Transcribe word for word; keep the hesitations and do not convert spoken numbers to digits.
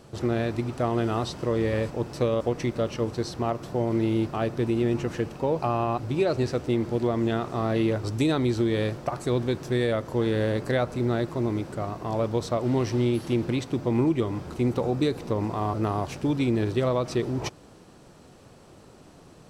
Rôzne digitálne nástroje od počítačov cez smartfóny, iPady, neviem čo všetko. A výrazne sa tým podľa mňa aj zdynamizuje také odvetvie, ako je kreatívna ekonomika, alebo sa umožní tým prístupom ľuďom k týmto objektom a na študijné vzdelávacie účely